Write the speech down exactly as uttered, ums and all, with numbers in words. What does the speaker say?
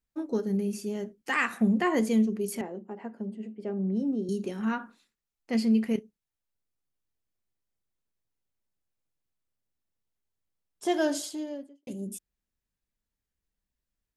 中国的那些大宏大的建筑比起来的话，它可能就是比较迷你一点哈。但是你可以，这个是就是以前